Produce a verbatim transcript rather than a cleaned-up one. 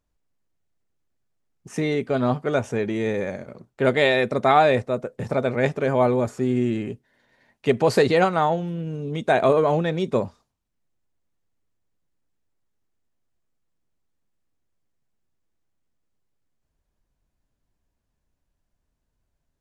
Sí, conozco la serie. Creo que trataba de extra- extraterrestres o algo así que poseyeron a un mita- a un enito.